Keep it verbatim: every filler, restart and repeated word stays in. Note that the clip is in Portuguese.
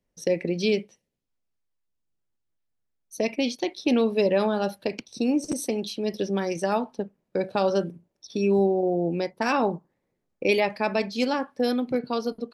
Você acredita? Você acredita que no verão ela fica quinze centímetros mais alta por causa que o metal ele acaba dilatando por causa do